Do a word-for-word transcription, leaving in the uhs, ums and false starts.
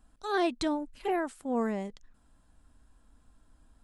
I don't care for it.